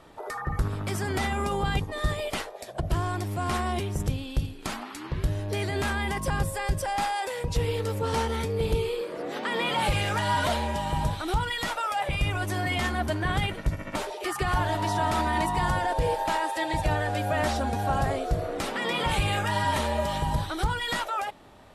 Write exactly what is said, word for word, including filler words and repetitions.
Isn't there a white knight upon a fiery steed? Lead the night I toss and turn and dream of what I need. I need a hero. I'm holding out for a hero till the end of the night. He's gotta be strong and he's gotta be fast and he's gotta be fresh on the fight.